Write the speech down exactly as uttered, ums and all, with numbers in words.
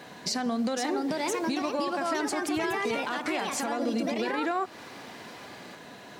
Esan ondoren, Bilboko kafean zotia ateak zabaldu ditu berriro.